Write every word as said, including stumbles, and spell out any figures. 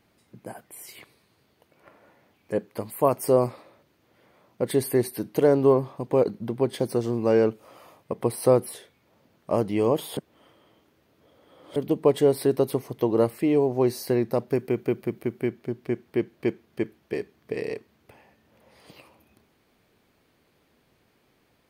Dați. Drept în față. Acesta este trendul. Apoi, după ce ați ajuns la el, apăsați adios. Iar după aceea selectați o fotografie, o voi selecta pe pe pe pe pe pe pe pe pe pe pe pe pe.